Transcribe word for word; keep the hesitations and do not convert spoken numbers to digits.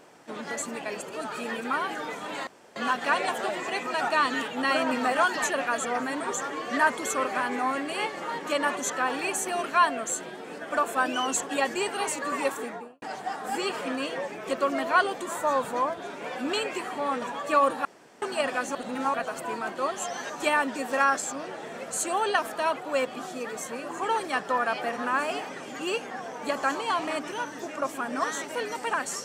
Το συνδικαλιστικό κίνημα να κάνει αυτό που πρέπει να κάνει, να ενημερώνει τους εργαζόμενους, να τους οργανώνει και να τους καλεί σε οργάνωση. Προφανώς η αντίδραση του διευθυντή δείχνει και τον μεγάλο του φόβο μην τυχόν και οργανώνουν οι εργαζόμενοι του καταστήματος και αντιδράσουν σε όλα αυτά που η επιχείρηση χρόνια τώρα περνάει ή για τα νέα μέτρα που προφανώς θέλει να περάσει.